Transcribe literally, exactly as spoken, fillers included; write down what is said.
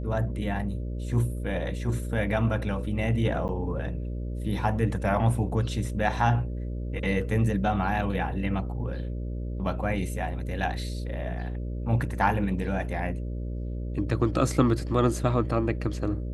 تودي يعني شوف شوف جنبك لو في نادي او في حد انت تعرفه كوتش سباحة. اه، تنزل بقى معاه ويعلمك وتبقى كويس يعني ما تقلقش. اه، ممكن تتعلم من دلوقتي عادي. انت كنت اصلا بتتمرن سباحة وانت عندك كام سنة؟